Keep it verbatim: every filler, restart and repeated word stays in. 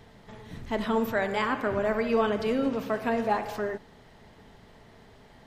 head home for a nap or whatever you want to do before coming back for